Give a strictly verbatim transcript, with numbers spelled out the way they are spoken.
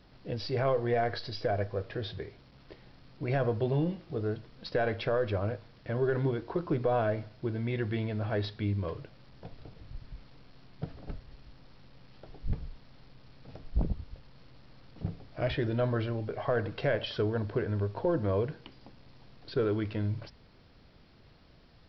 and see how it reacts to static electricity. We have a balloon with a static charge on it, and we're going to move it quickly by with the meter being in the high speed mode. Actually, the numbers are a little bit hard to catch, so we're going to put it in the record mode so that we can